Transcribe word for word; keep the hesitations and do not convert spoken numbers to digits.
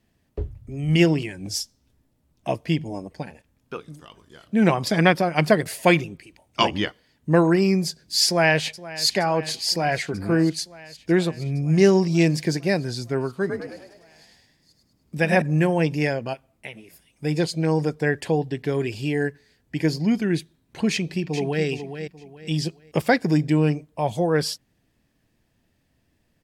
millions of people on the planet. Billions, probably, yeah. No, no, I'm saying I'm not talking. I'm talking fighting people. Oh, like yeah. Marines slash, slash scouts slash, slash recruits. Slash, There's slash, millions because again, this is their recruiting team that have no idea about anything. They just know that they're told to go to here because Luther is pushing people, pushing away. people away. He's effectively doing a Horus